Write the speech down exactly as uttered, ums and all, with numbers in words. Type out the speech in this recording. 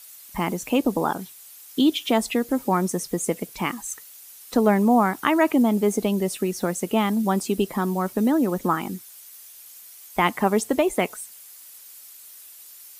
Pad is capable of. Each gesture performs a specific task. To learn more, I recommend visiting this resource again once you become more familiar with Lion. That covers the basics.